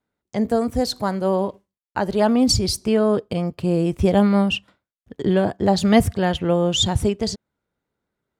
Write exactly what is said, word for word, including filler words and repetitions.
Entonces, cuando Adrián me insistió en que hiciéramos lo, las mezclas, los aceites